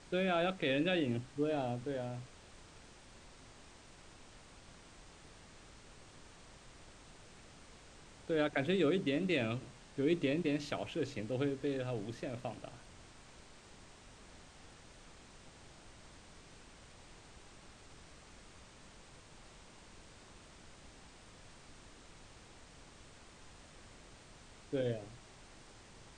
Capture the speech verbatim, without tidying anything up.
对啊，要给人家隐私呀，对啊。对啊，感觉有一点点，有一点点小事情都会被它无限放大。对呀，